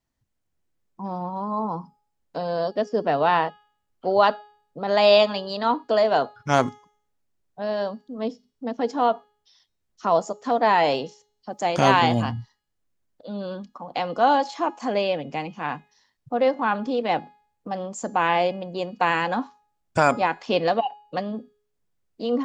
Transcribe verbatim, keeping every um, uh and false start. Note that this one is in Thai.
อ๋อเออก็คือแบบว่ากลัวแมลงอะไรอย่างนี้เนาะก็เลยแบบครับเออไม่ไม่ค่อยชอบเขาสักเท่าไหร่เข้าใจได้ครับผมค่ะอืมของแอมก็ชอบทะเลเหมือนกันค่ะเพราะด้วยความที่แบบมันสบายมันเย็นตาเนาะครับอยากเห็นแล้วแบบมันยิ่ง